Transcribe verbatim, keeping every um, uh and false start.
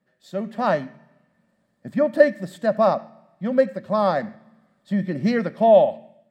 so tight, if you'll take the step up, you'll make the climb so you can hear the call.